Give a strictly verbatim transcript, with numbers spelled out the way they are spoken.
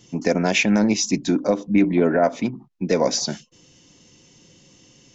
International Institute of Bibliography de Boston.